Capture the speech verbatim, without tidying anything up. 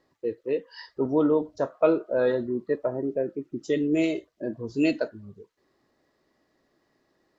थे, तो वो लोग चप्पल अ, या जूते पहन करके किचन में अ, घुसने तक नहीं देते।